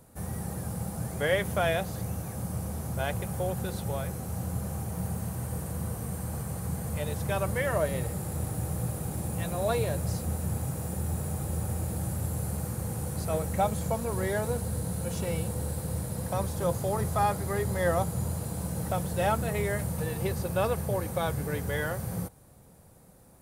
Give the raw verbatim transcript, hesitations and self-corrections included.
Very fast. Back and forth this way. And it's got a mirror in it. And a lens. So it comes from the rear of the machine. Comes to a forty-five degree mirror. Comes down to here. And it hits another forty-five degree mirror.